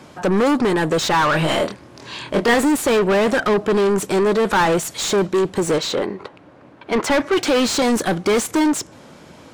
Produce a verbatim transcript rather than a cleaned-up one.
the movement of the shower head. It doesn't say where the openings in the device should be positioned. Interpretations of distance,